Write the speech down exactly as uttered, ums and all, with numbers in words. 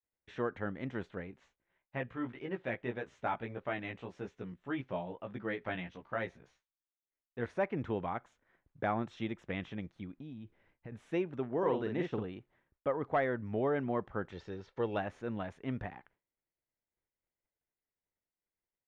short-term interest rates had proved ineffective at stopping the financial system freefall of the Great Financial Crisis. Their second toolbox, balance sheet expansion and Q E, had saved the world initially, but required more and more purchases for less and less impact.